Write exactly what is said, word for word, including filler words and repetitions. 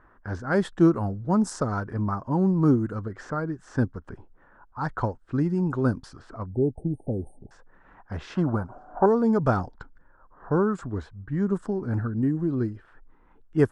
As I stood on one side in my own mood of excited sympathy, I caught fleeting glimpses of their two faces as she went whirling about. Hers was beautiful in her new relief, if